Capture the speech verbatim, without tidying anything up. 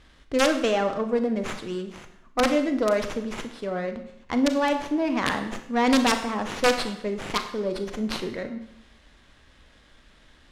threw a veil over the mysteries, ordered the doors to be secured, and with lights in their hands, ran about the house searching for the sacrilegious intruder.